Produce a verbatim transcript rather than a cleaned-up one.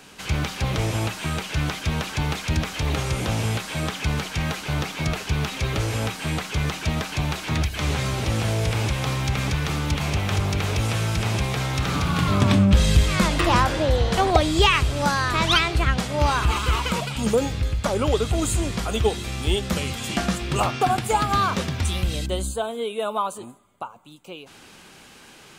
调皮，跟我一样，我常常闯祸。你们改了我的故事，阿尼古，你被记住了。怎么这样啊？今年的生日愿望是爸比可以。